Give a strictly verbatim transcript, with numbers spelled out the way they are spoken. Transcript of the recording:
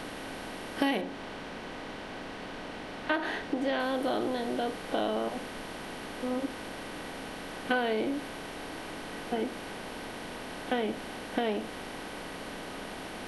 はい。あ、じゃあ残念だった。うん、はい。はい。はい。はい。